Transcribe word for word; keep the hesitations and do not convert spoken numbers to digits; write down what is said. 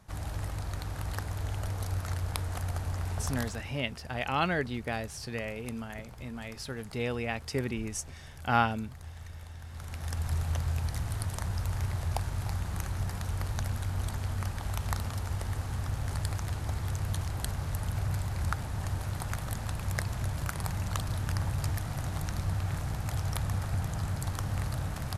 Listeners, a hint. I honored you guys today in my in my sort of daily activities. Um,